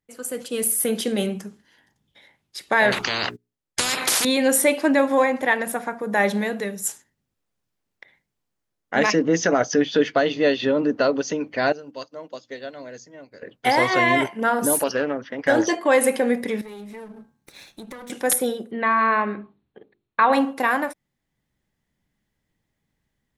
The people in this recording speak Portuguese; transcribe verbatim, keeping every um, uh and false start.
Se você tinha esse sentimento. Tipo, ah, eu tô Cara, aqui, não sei quando eu vou entrar nessa faculdade, meu Deus. aí Mas você vê, sei lá, seus, seus pais viajando e tal, você em casa, não posso, não, posso viajar, não, era assim mesmo, cara. O pessoal saindo, é, não, nossa, posso viajar, não, fica em casa. tanta coisa que eu me privei, viu? Então, tipo assim, na ao entrar na